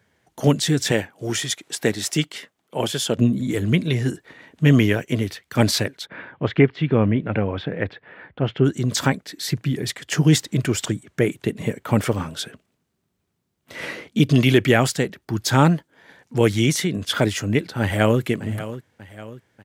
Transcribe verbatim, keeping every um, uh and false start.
grund til at tage russisk statistik, også sådan i almindelighed, med mere end et gran salt. Og skeptikere mener da også, at der stod en trængt sibirisk turistindustri bag den her konference. I den lille bjergstat Bhutan, hvor yetien traditionelt har hærget gennem, hærget, hærget,